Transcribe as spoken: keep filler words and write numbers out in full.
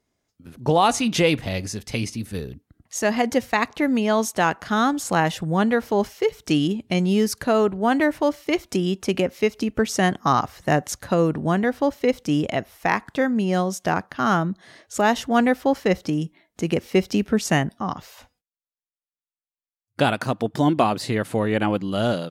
glossy JPEGs of tasty food. So head to factormeals.com slash wonderful50 and use code wonderful fifty to get fifty percent off. That's code wonderful fifty at factormeals.com slash wonderful50 to get fifty percent off. Got a couple plum bobs here for you, and I would love